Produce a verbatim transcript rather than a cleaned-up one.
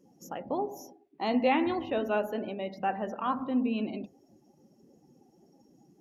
cycles. And Daniel shows us an image that has often been in